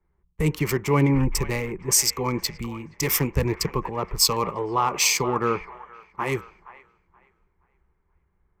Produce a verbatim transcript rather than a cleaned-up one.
Thank you for joining me today. This is going to be different than a typical episode, a lot shorter. I've